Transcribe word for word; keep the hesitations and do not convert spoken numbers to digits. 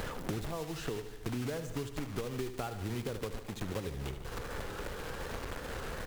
ওঝা অবশ্য রিলায়েন্স গোষ্ঠীর দ্বন্দ্বে তার ভূমিকার কথা কিছু বলেননি।